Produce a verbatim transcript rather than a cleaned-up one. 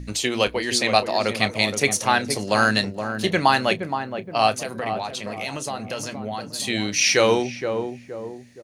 to like what you're saying about the auto campaign, it takes time to learn and learn. Keep in mind, like, uh, to everybody watching, like Amazon doesn't want to show